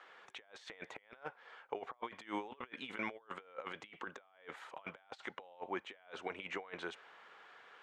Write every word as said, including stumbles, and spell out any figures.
Jazz Santana. We'll probably do a little bit even more of a, of a deeper dive on basketball with Jazz when he joins us.